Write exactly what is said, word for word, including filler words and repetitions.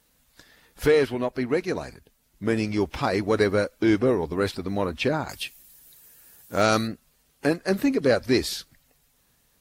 Fares will not be regulated, meaning you'll pay whatever Uber or the rest of them want to charge. Um, and, and think about this.